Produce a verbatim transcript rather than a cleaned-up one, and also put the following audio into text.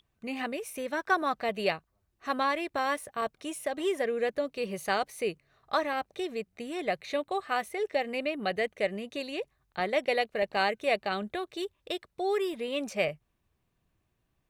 ने हमें सेवा का मौका दिया। हमारे पास आपकी सभी ज़रूरतों के हिसाब से और आपके वित्तीय लक्ष्यों को हासिल करने में मदद करने के लिए अलग अलग प्रकार के अकाउंटों की एक पूरी रेंज है।